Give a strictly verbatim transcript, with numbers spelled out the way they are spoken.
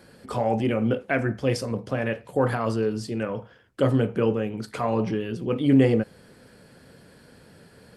called, you know, every place on the planet, courthouses, you know, government buildings, colleges, what you name it.